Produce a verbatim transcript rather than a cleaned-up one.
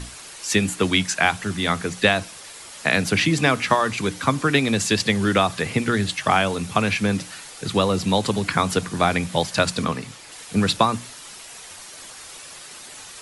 since the weeks after Bianca's death. And so she's now charged with comforting and assisting Rudolph to hinder his trial and punishment, as well as multiple counts of providing false testimony. In response,